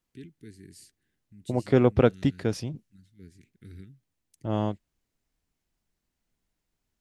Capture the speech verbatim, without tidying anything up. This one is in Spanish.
piel, pues es Como que lo muchísimo más, practica, ¿sí? más fácil. Ajá. Ah,